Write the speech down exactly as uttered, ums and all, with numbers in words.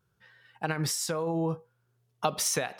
And I'm so upset